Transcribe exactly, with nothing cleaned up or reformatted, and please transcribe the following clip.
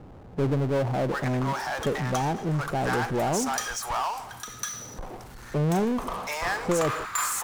we're going to go ahead We're and go ahead put and that inside, put that as, well. inside as well. And, and for a